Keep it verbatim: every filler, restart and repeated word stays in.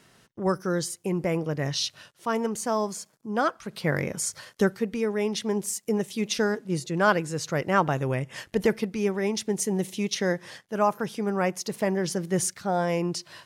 workers in Bangladesh find themselves not precarious. There could be arrangements in the future, these do not exist right now, by the way, but there could be arrangements in the future that offer human rights defenders of this kind